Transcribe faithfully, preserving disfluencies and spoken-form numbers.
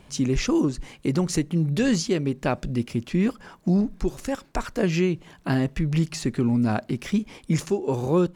les choses. Et donc c'est une deuxième étape d'écriture où pour faire partager à un public ce que l'on a écrit, il faut retranscrire